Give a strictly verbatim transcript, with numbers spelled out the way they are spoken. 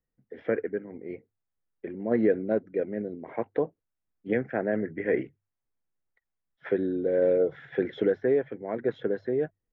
الفرق بينهم ايه؟ الميه الناتجه من المحطه ينفع نعمل بيها ايه؟ في ال- في الثلاثيه، في المعالجه الثلاثيه